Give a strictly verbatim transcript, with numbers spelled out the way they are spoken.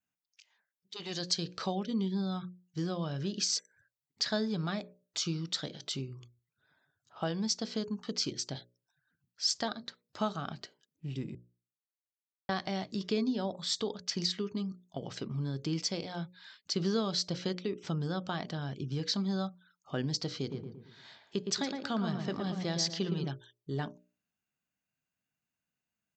Du lytter til Korte Nyheder, Hvidovre Avis, tredje maj tyve treogtyve. Holmestafetten på tirsdag. Start parat løb. Der er igen i år stor tilslutning, over fem hundrede deltagere, til Hvidovre stafetløb for medarbejdere i virksomheder, Holmestafetten. Et tre komma femoghalvfjerds kilometer langt